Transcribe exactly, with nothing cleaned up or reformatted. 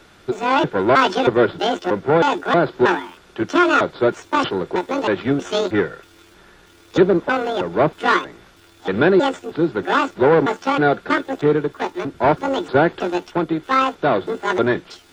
Today, for large universities to employ glassblower to turn out such special equipment as you see here. Given only a rough drawing, in many instances the glassblower must turn out complicated equipment often exact to the twenty-five thousandth of an inch.